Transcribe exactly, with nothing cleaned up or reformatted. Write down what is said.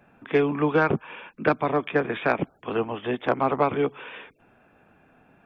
que é un lugar da parroquia de Sar, podemos de chamar barrio,